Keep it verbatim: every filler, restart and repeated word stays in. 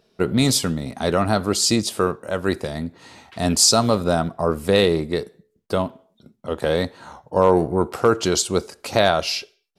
what it means for me. I don't have receipts for everything, and some of them are vague, don't, okay, or were purchased with cash